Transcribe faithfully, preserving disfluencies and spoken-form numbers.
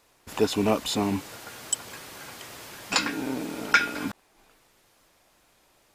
Lift this one up some.